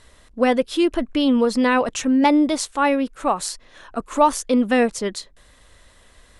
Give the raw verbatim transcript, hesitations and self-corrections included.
Where the Cupid beam was now a tremendous fiery cross, a cross inverted.